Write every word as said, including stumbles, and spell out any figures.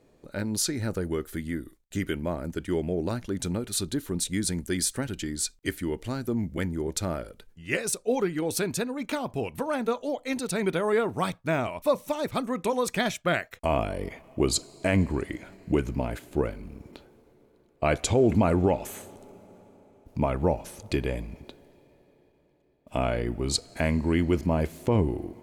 and see how they work for you. Keep in mind that you're more likely to notice a difference using these strategies if you apply them when you're tired. Yes, order your Centenary carport, veranda, or entertainment area right now for five hundred dollars cash back. I was angry with my friend. I told my wrath. My wrath did end. I was angry with my foe.